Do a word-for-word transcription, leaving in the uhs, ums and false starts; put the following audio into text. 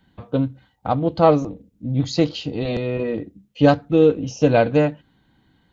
Bakın, ya bu tarz yüksek e, fiyatlı hisselerde